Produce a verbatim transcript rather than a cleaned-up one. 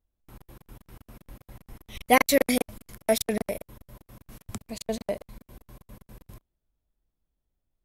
That should hit. That should hit. That should hit.